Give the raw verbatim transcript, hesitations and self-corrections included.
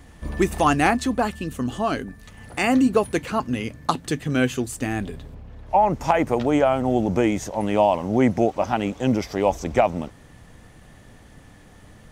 With financial backing from home, Andy got the company up to commercial standard. On paper, we own all the bees on the island. We bought the honey industry off the government.